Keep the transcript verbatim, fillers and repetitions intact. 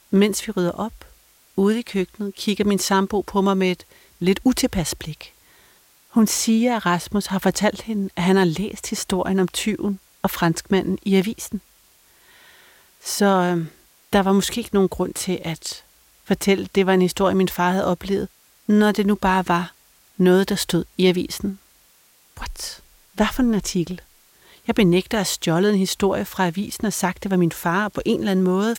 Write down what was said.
Mens vi rydder op ude i køkkenet, kigger min sambo på mig med et lidt utilpas blik. Hun siger, at Rasmus har fortalt hende, at han har læst historien om tyven og franskmanden i avisen. Så øh, der var måske ikke nogen grund til at fortælle, at det var en historie, min far havde oplevet, når det nu bare var noget, der stod i avisen. What? Hvad for en artikel? Jeg benægter at have stjålet en historie fra avisen og sagt, at det var min far, og på en eller anden måde